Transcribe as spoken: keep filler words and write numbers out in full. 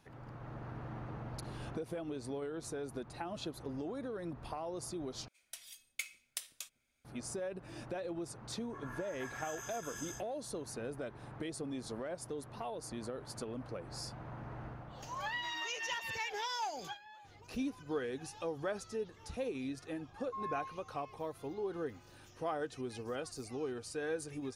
The family's lawyer says the township's loitering policy was. He said that it was too vague. However, he also says that based on these arrests, those policies are still in place. We just came home. Keith Briggs arrested, tased, and put in the back of a cop car for loitering. Prior to his arrest, his lawyer says he was